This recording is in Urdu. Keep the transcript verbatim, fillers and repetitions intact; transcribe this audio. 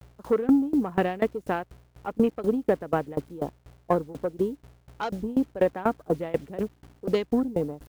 خرم نے مہارانا کے ساتھ اپنی پگڑی کا تبادلہ کیا اور وہ پگڑی اب بھی پرتاپ عجائب گھر ادے پور میں محفوظ